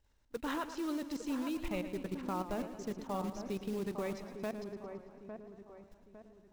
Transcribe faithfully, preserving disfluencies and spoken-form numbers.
"But perhaps you will live to see me pay everybody, father," said Tom, speaking with a great effect.